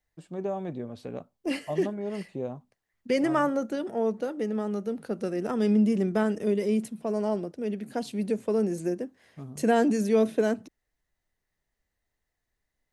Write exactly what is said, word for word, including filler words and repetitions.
konuşmaya devam ediyor mesela. Anlamıyorum ki ya. Benim Yani anladığım orada, benim anladığım kadarıyla ama emin değilim. Ben öyle eğitim falan almadım. Öyle birkaç video falan izledim. hı hı. Trend is your friend